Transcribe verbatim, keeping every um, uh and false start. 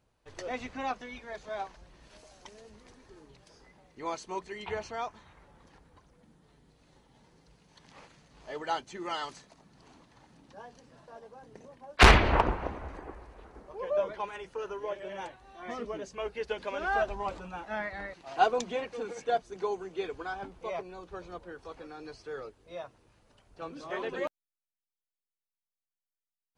Guys, you cut off their egress route. You want to smoke their egress route? Hey, we're down to two rounds. Okay, don't come any further right than that. Right. See where the smoke is, don't come any further right than that. Alright, alright. Have them get it to the steps and go over and get it. We're not having fucking yeah. another person up here fucking unnecessarily. Yeah. Tell them just go.